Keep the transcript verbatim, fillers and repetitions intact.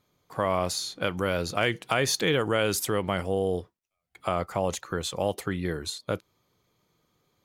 cross at res. I, I stayed at res throughout my whole uh, college career, so all three years. That